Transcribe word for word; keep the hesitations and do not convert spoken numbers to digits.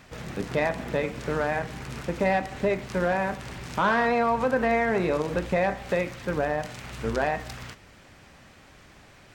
The cat takes the rat, the cat takes the rat, high over the dairy-o, the cat takes the rat, the rat